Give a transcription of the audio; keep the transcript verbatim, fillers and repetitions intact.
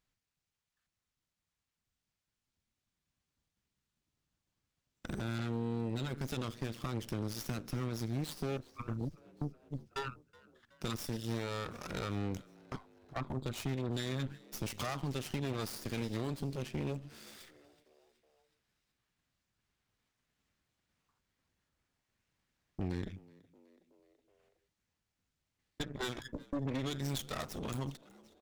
Ähm, na, dann könnt ihr noch hier Fragen stellen. Das ist ja teilweise Wüste. Dann hast du hier ähm, Sprachunterschiede, nee, das sind Sprachunterschiede, was ist die Religionsunterschiede? Nee. Über diesen Staatsoberhaupt.